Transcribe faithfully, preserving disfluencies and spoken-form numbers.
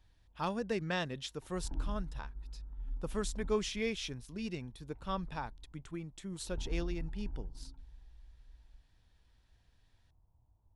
How had they managed the first contact, the first negotiations leading to the compact between two such alien peoples?